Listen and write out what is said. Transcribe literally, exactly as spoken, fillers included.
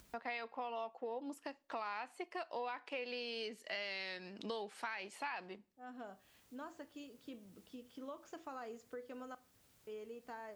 Só que aí eu coloco ou música clássica ou aqueles é, lo-fi, sabe? Aham. Nossa, que, que, que, que louco você falar isso, porque o meu namorado, ele tá